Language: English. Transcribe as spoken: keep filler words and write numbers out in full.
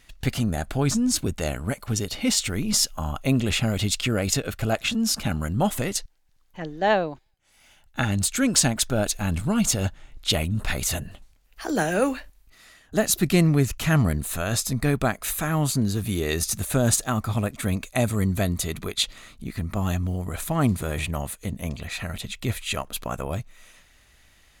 Picking their poisons with their requisite histories are English Heritage Curator of Collections, Cameron Moffat. Hello. And drinks expert and writer, Jane Payton. Hello. Let's begin with Cameron first and go back thousands of years to the first alcoholic drink ever invented, which you can buy a more refined version of in English Heritage gift shops, by the way.